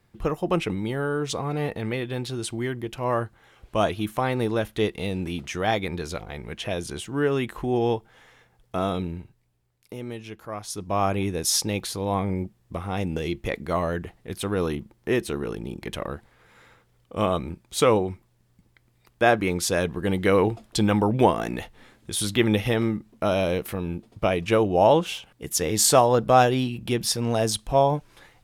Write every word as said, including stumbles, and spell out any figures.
put a whole bunch of mirrors on it and made it into this weird guitar, but he finally left it in the Dragon design, which has this really cool um, image across the body that snakes along behind the pick guard. It's a really, it's a really neat guitar. Um, so that being said, we're going to go to number one. This was given to him uh, from by Joe Walsh. It's a solid body Gibson Les Paul,